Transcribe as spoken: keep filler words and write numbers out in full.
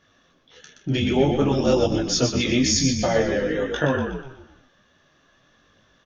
The orbital elements of the A C binary are current.